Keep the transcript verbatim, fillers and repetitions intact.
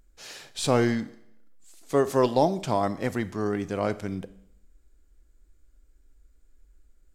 So for for a long time, every brewery that opened